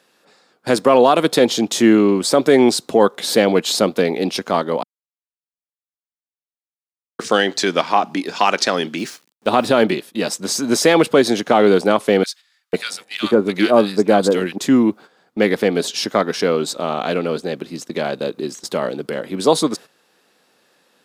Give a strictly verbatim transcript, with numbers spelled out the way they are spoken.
has brought a lot of attention to Something's Pork Sandwich something in Chicago. Referring to the hot be- hot Italian beef? The hot Italian beef, yes. The, the sandwich place in Chicago that is now famous because of the, because of the, the, guy, the guy that started two mega famous Chicago shows. Uh, I don't know his name, but he's the guy that is the star in The Bear. He was also the